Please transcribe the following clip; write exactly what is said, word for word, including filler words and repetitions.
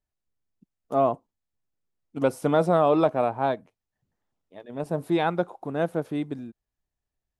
اه. بس مثلا اقول لك على حاجه، يعني مثلا في عندك الكنافه في